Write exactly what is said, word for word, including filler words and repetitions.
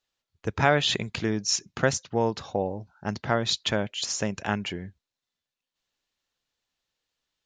The parish includes Prestwold Hall and parish church Saint Andrew.